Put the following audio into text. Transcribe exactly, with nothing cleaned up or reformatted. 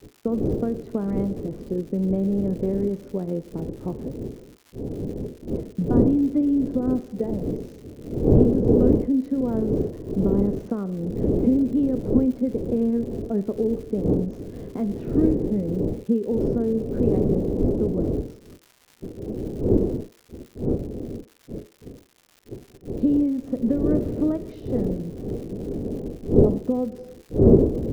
God spoke to our ancestors in many and various ways by the prophets. But in these last days, he has spoken to us by a Son, whom he appointed heir over all things, and through whom he also created the world. He is the reflection of God's